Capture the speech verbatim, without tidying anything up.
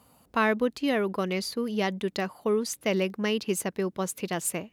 পাৰ্বতী আৰু গণেশো ইয়াত দুটা সৰু ষ্টেলেগমাইট হিচাপে উপস্থিত আছে।